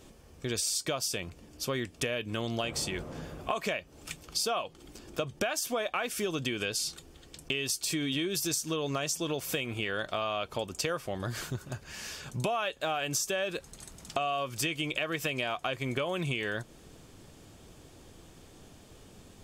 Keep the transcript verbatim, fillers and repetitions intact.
You're disgusting. That's why you're dead. No one likes you. Okay, so the best way I feel to do this is to use this little nice little thing here uh, called the terraformer. But uh, instead of digging everything out, I can go in here